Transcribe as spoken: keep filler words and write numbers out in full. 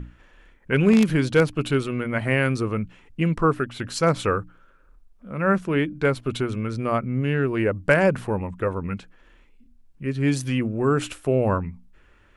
and leave his despotism in the hands of an imperfect successor, an earthly despotism is not merely a bad form of government, it is the worst form.